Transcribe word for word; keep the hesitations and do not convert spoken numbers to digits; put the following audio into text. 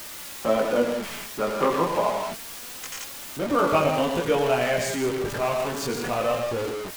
Uh, that's, that's pro football. Remember about a month ago when I asked you if the conference has caught up to